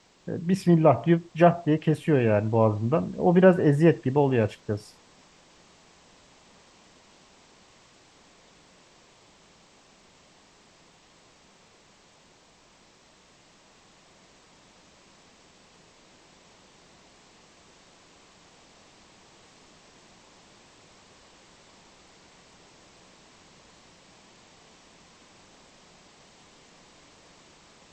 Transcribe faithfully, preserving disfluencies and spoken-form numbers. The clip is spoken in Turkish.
E, Bismillah diyor, cah diye kesiyor yani boğazından. O biraz eziyet gibi oluyor açıkçası.